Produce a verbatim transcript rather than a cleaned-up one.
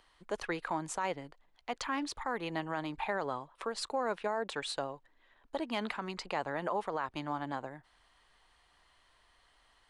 The three coincided, at times parting and running parallel for a score of yards or so, but again coming together and overlapping one another.